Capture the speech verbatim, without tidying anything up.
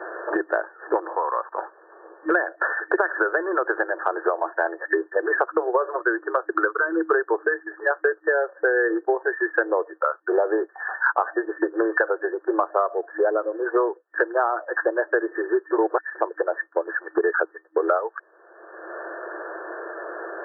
Κοίτα, στον χώρο αυτό. Ναι, κοιτάξτε, δεν είναι ότι δεν εμφανιζόμαστε ανοιχτοί. Εμείς αυτό που βάζουμε από τη δική μας την πλευρά είναι οι προϋποθέσεις μιας τέτοιας ε, υπόθεσης ενότητας. Δηλαδή, αυτή τη στιγμή, κατά τη δική μας άποψη, αλλά νομίζω σε μια εκτενέστερη συζήτηση που θα και να συμφωνήσουμε, κύριε Χατζηνικολάου,